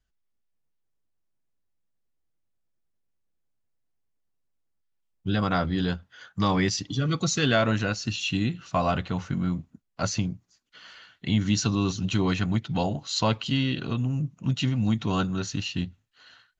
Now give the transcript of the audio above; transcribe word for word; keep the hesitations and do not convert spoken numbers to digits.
Mulher Maravilha. Não, esse já me aconselharam já a assistir, falaram que é um filme, assim, em vista dos de hoje é muito bom, só que eu não, não tive muito ânimo de assistir.